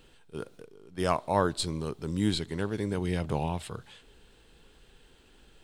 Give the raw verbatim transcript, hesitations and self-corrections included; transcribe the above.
uh, the arts and the, the music and everything that we have to offer.